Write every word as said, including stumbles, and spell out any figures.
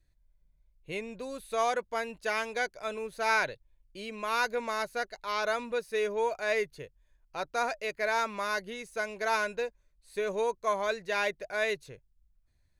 हिन्दू सौर पञ्चाङ्गक अनुसार ई माघ मासक आरम्भ सेहो अछि, अतः एकरा 'माघी सङ्ग्रान्द' सेहो कहल जाइत अछि।